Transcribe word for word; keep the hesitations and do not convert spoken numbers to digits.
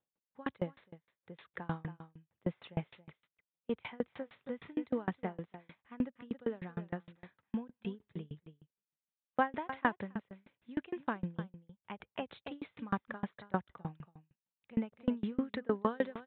What if this calm, this rest, it helps us listen to ourselves and the people around us more deeply? While that happens, you can find me at h t smartcast dot com, connecting you to the world of